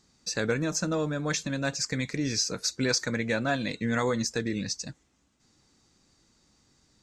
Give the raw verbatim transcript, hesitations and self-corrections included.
обернется новыми мощными натисками кризиса, всплеском региональной и мировой нестабильности.